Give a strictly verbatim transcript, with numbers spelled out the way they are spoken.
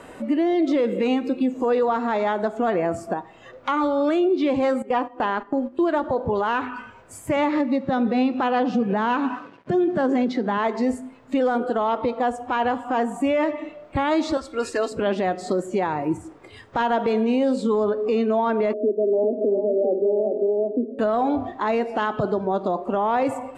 grande evento que foi o Arraiá da Floresta. Além de resgatar a cultura popular, serve também para ajudar tantas entidades filantrópicas para fazer caixas para os seus projetos sociais. Parabenizo em nome aqui do nosso vereador, a etapa do motocross.